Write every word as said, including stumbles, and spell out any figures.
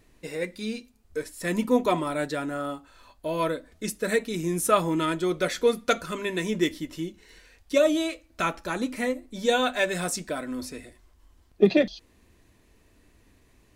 है कि सैनिकों का मारा जाना और इस तरह की हिंसा होना जो दशकों तक हमने नहीं देखी थी, क्या ये तात्कालिक है या ऐतिहासिक कारणों से है? देखिए,